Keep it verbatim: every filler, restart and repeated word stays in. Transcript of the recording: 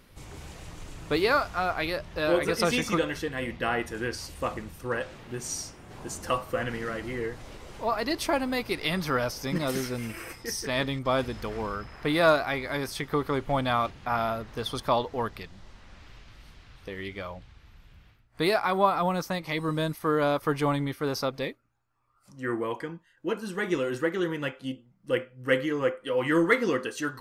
But yeah, uh, I, get, uh, well, I guess it's I should... It's easy to understand how you die to this fucking threat, this this tough enemy right here. Well, I did try to make it interesting, other than standing by the door. But yeah, I, I should quickly point out, uh, this was called Orchid. There you go. But yeah, I want I want to thank Haberman for uh, for joining me for this update. You're welcome. What does regular? Does regular mean like you like regular like oh you're a regular at this? You're